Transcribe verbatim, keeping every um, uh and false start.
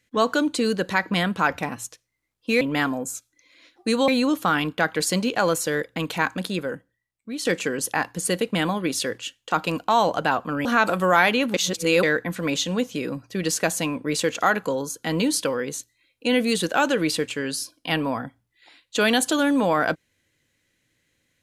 Welcome to the Pac-Man podcast, here in mammals. We will, you will find Doctor Cindy Elliser and Kat McKeever, researchers at Pacific Mammal Research, talking all about marine. We'll have a variety of ways to share information with you through discussing research articles and news stories, interviews with other researchers, and more. Join us to learn more about